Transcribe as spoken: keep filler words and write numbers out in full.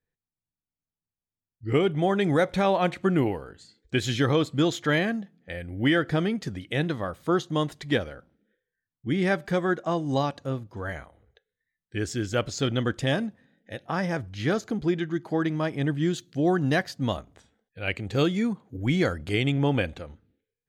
Good morning, reptile entrepreneurs. This is your host, Bill Strand, and we are coming to the end of our first month together. We have covered a lot of ground. This is episode number ten, and I have just completed recording my interviews for next month. And I can tell you, we are gaining momentum.